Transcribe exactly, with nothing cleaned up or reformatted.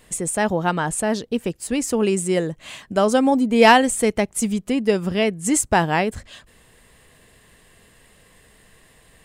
nécessaires au ramassage effectué sur les îles. Dans un monde idéal, cette activité devrait disparaître